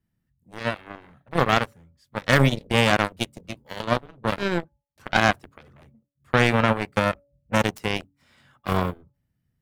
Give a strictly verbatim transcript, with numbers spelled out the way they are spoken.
Yeah, uh, I do a lot of things, but every day I don't get to do all of them. But Mm. I have to pray. Like pray when I wake up, meditate. Um,